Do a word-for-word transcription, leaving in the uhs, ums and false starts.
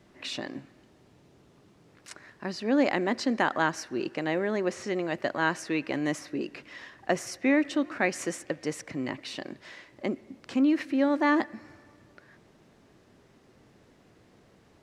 I was really, I mentioned that last week, and I really was sitting with it last week and this week. A spiritual crisis of disconnection. And can you feel that?